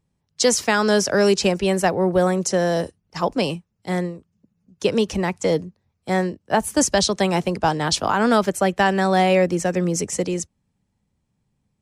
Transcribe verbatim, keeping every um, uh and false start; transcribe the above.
just found those early champions that were willing to help me and get me connected. And that's the special thing I think about Nashville. I don't know if it's like that in L A or these other music cities,